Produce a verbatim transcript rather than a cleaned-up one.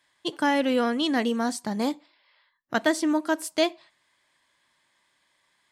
に帰るようになりましたね。私もかつて